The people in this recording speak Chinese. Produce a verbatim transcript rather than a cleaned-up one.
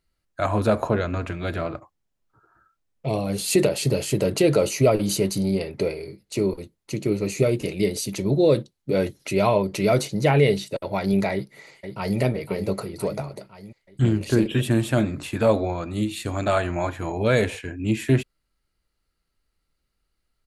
然后再扩展到整个教导。呃，是的，是的，是的，这个需要一些经验，对，就就就是说需要一点练习。只不过，呃，只要只要勤加练习的话，应该啊，应该每个人都可以做到的。嗯，嗯，对，是。之前像你提到过你喜欢打羽毛球，我也是。你是